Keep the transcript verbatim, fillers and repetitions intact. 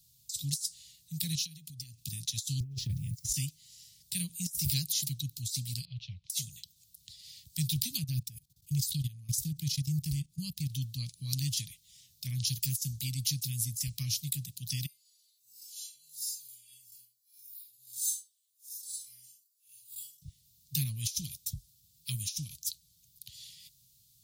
scurs în care și-a repudiat predecesorul și aliații săi, care au instigat și făcut posibilă acea acțiune. Pentru prima dată în istoria noastră, președintele nu a pierdut doar o alegere, dar a încercat să împiedice tranziția pașnică de putere dar au eșuat. Au eșuat.